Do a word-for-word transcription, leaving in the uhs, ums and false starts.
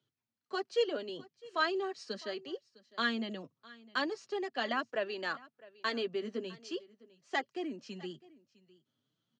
కొచ్చిలోని fine arts society ఆయనను అనుష్టన కళా ప్రవీణ అనే బిరుదును ఇచ్చి సత్కరించింది.